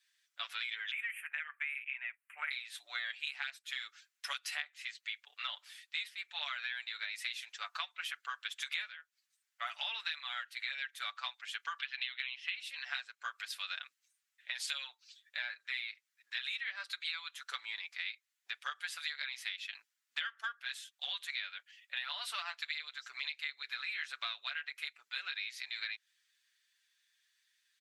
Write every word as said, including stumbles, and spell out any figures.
of a leader. A leader should never be in a place where he has to protect his people. No, these people are there in the organization to accomplish a purpose together. Right? All of them are together to accomplish a purpose, and the organization has a purpose for them. And so uh, the, the leader has to be able to communicate the purpose of the organization, their purpose all together, and they also have to be able to communicate with the leaders about what are the capabilities in the organization.